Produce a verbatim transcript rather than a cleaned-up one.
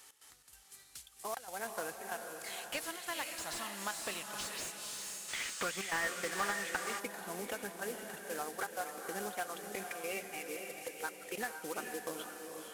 Hola, buenas tardes. ¿Qué zonas de la casa son más peligrosas? Pues mira, tenemos las estadísticas, son muchas estadísticas, pero algunas de las que tenemos ya nos dicen que eh, la cocina es tu gran riesgo.